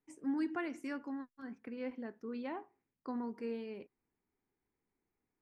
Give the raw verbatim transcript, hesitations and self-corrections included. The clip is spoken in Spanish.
Es muy parecido a cómo describes la tuya, como que